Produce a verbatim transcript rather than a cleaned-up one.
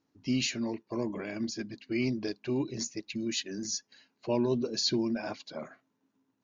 Additional programs between the two institutions followed soon after.